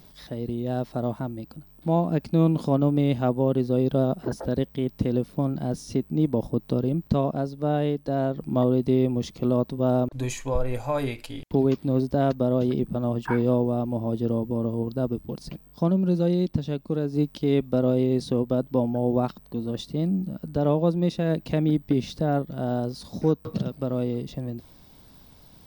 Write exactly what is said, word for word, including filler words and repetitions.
خیریه فراهم می‌کند. ما اکنون خانم هوا رضایی را از طریق تلفن از سیدنی با خود داریم تا از وی در مورد مشکلات و دشواری هایی که کووید نوزده برای پناهجویان و مهاجران بار آورده بپرسیم. خانم رضایی، تشکر از اینکه برای صحبت با ما وقت گذاشتین. در آغاز میشه کمی بیشتر از خود برای شنوندگان